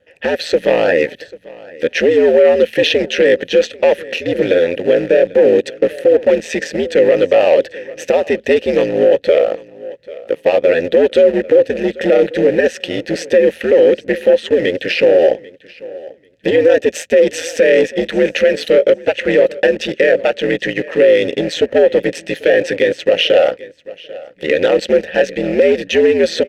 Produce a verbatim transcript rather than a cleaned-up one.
have survived. The trio were on a fishing trip just off Cleveland when their boat, a four point six meter runabout, started taking on water. The father and daughter reportedly clung to an esky to stay afloat before swimming to shore. The United States says it will transfer a Patriot anti-air battery to Ukraine in support of its defense against Russia. The announcement has been made during a